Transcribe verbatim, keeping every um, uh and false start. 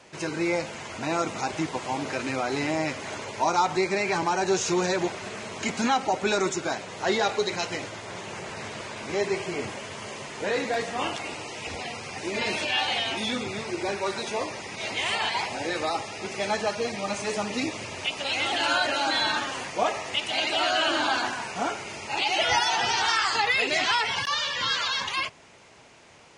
चल रही है, मैं और भारती परफॉर्म करने वाले हैं और आप देख रहे हैं कि हमारा जो शो है वो कितना पॉपुलर हो चुका है। आइए आपको दिखाते हैं, ये देखिए। Where are you guys from? You you guys watch the show? अरे वाह, कुछ कहना चाहते हैं? You wanna say something? What? हाँ?